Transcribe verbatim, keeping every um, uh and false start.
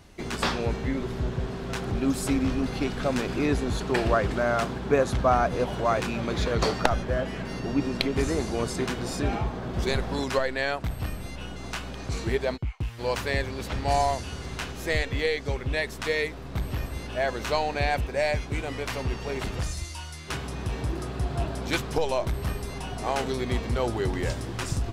It's more beautiful. The new C D, new kit coming is in store right now. Best Buy, F Y E. Make sure you go cop that. But we just get it in, going city to city. Santa Cruz right now. We hit that Los Angeles tomorrow. San Diego the next day. Arizona after that. We done been so many places. Just pull up. I don't really need to know where we at.